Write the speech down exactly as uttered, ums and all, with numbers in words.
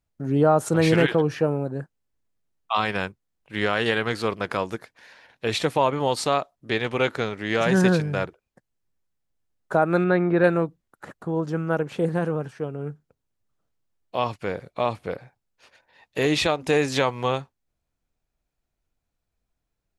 Rüyasına yine Aşırı kavuşamadı. aynen. Rüyayı elemek zorunda kaldık. Eşref abim olsa beni bırakın rüyayı seçin derdi. Karnından giren o k- kıvılcımlar bir şeyler var şu an onun. Ah be ah be. Eyşan Tezcan mı?